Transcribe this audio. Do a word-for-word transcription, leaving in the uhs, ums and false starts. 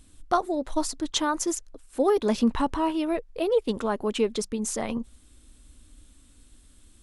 But for all possible chances, avoid letting Papa hear anything like what you have just been saying.